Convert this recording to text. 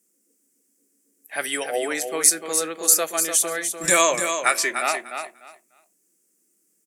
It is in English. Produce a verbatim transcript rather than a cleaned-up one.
Have you Have always you posted, posted political, political stuff on your story? story? No, no, actually, actually not. not.